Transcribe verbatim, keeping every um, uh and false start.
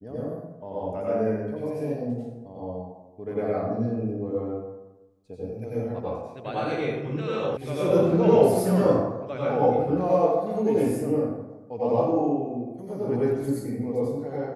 어 나는 평생 어 노래를 안 듣는 걸 이제 선택을 할 것 같아. 근데 만약에 본드 근거가 없으면 어 뭔가 근거가 있으면 어 나도 평생 노래 들을 수 있는 거라고 생각할